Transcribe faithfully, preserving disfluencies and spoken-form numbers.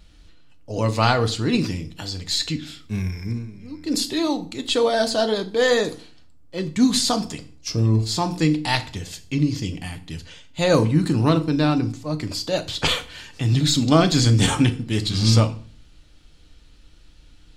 or a virus or anything as an excuse. Mm-hmm. You can still get your ass out of the bed and do something. True. Something active. Anything active. Hell, you can run up and down them fucking steps and do some lunges and down them bitches mm-hmm. or something.